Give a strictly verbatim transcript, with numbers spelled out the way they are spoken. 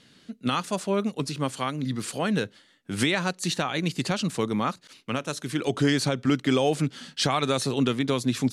nachverfolgen und sich mal fragen, liebe Freunde, wer hat sich da eigentlich die Taschen voll gemacht? Man hat das Gefühl, okay, ist halt blöd gelaufen, schade, dass das unter Windhorst nicht funktioniert.